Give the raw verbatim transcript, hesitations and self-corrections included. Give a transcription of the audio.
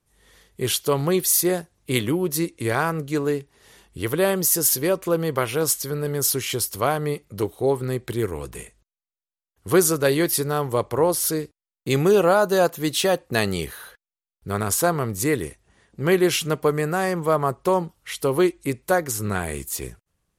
и что мы все, и люди, и ангелы, являемся светлыми божественными существами духовной природы. Вы задаете нам вопросы, и мы рады отвечать на них. Но на самом деле мы лишь напоминаем вам о том, что вы и так знаете.